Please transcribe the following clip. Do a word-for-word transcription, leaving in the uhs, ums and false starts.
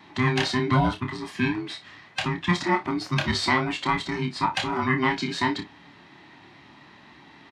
doing this indoors because of fumes, but it just happens that this sandwich toaster heats up to one hundred ninety centigrade.